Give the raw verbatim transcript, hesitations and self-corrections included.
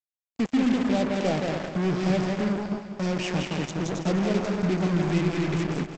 You have to uh, short it. So otherwise it will become very, very difficult.